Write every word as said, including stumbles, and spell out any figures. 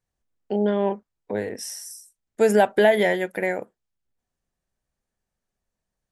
No, pues, pues la playa, yo creo.